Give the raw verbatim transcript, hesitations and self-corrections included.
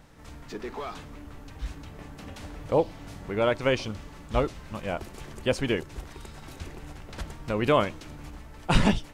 C'était quoi? Oh, we got activation. Nope, not yet. Yes, we do. No, we don't.